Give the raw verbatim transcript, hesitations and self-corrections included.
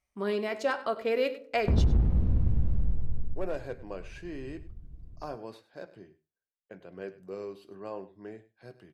महिन्याच्या अखेरेक H. When I had my sheep, I was happy, and I made those around me happy.